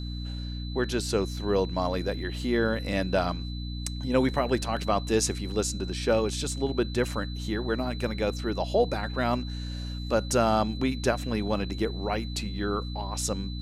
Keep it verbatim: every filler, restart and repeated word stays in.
We're just so thrilled, Molly, that you're here. And, um, you know, we probably talked about this if you've listened to the show. It's just a little bit different here. We're not going to go through the whole background, but um, we definitely wanted to get right to your awesome